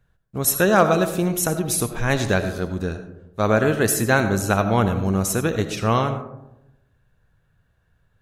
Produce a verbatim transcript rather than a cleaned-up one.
نسخه اول فیلم صد و بیست و پنج دقیقه بوده و برای رسیدن به زمان مناسب اکران